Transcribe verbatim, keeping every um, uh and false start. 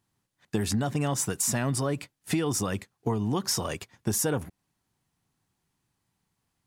There's nothing else that sounds like, feels like, or looks like the set of